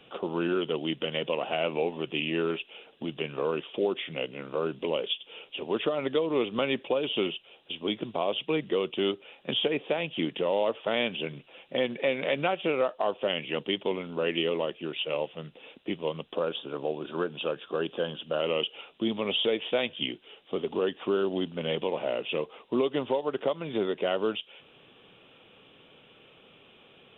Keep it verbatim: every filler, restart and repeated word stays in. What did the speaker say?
career that we've been able to have over the years. We've been very fortunate and very blessed. So we're trying to go to as many places as we can possibly go to and say thank you to all our fans, and and, and, and not just our, our fans, you know, people in radio like yourself and people in the press that have always written such great things about us. We want to say thank you for the great career we've been able to have. So we're looking forward to coming to the Caverns.